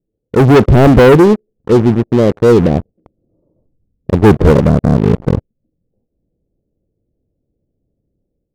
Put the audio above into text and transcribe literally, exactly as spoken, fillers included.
Is he a Tom Brady? Or is he just another quarterback? A good quarterback, obviously.